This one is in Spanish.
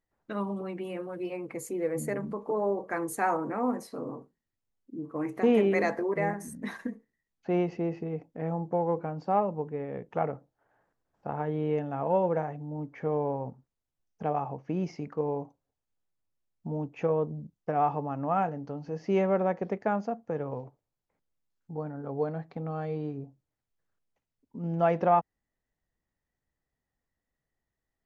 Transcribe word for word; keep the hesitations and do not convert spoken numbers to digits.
No, muy bien, muy bien, que sí, debe ser un Mm, poco cansado, ¿no? Eso, y con estas Sí, temperaturas. mm, sí, sí, sí, es un poco cansado porque, claro, estás allí en la obra, hay mucho trabajo físico, mucho trabajo manual, entonces sí es verdad que te cansas, pero bueno, lo bueno es que no hay, no hay trabajo